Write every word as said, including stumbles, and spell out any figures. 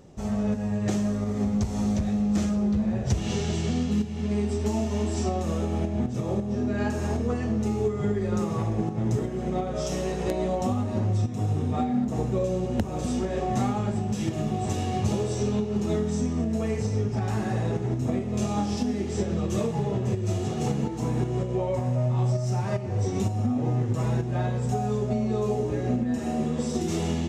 Eyes will be open and you'll see